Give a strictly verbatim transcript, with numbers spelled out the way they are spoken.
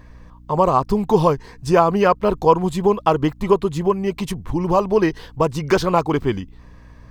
আমার আতঙ্ক হয় যে আমি আপনার কর্মজীবন আর ব্যক্তিগত জীবন নিয়ে কিছু ভুলভাল বলে বা জিজ্ঞাসা না করে ফেলি।